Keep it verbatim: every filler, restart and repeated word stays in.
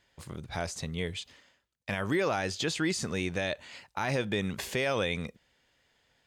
over the past ten years. And I realized just recently that I have been failing